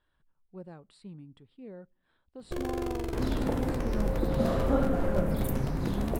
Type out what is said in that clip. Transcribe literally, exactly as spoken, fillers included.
Without seeming to hear, the snarl